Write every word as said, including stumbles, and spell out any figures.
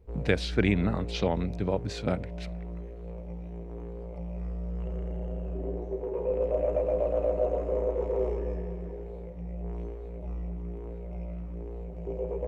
dessförinnan som det var besvärligt.